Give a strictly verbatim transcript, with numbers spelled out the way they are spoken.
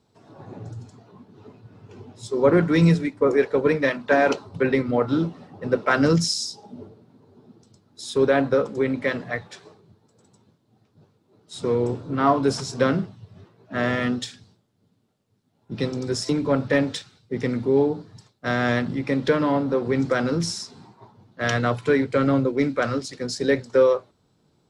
So what we're doing is we we're covering the entire building model in the panels so that the wind can act. So now this is done, and you can, in the scene content, you can go and you can turn on the wind panels. And after you turn on the wind panels, you can select the